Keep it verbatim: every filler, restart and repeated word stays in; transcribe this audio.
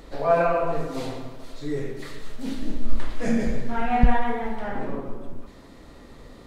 Wala natin mo. Sige. Pangalangan ng tayo.